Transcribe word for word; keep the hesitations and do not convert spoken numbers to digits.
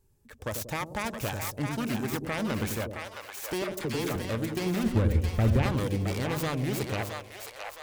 Plus top podcasts included with your Prime membership. Stay up to date on everything newsworthy by downloading the Amazon Music app